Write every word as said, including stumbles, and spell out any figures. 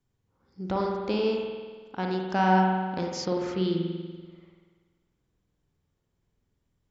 Daunte Anika and Sophie